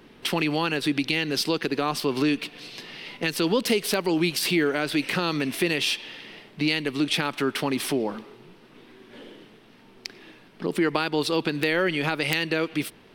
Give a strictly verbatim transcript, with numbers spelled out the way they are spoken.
twenty-one as we began this look at the Gospel of Luke. And so we'll take several weeks here as we come and finish the end of Luke chapter twenty-four. But hopefully your Bible is open there and you have a handout before.